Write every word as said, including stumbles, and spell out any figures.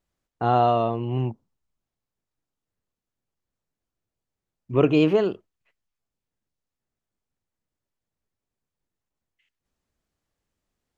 أم... برج ايفل.